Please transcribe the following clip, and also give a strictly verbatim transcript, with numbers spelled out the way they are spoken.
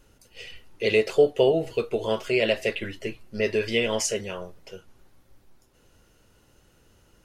Elle est trop pauvre pour entrer à la faculté, mais devient enseignante.